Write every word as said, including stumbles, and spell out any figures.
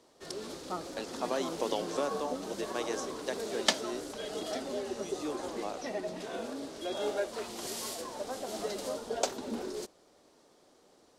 Elle travaille pendant vingt ans pour des magazines d'actualité et publie plusieurs ouvrages.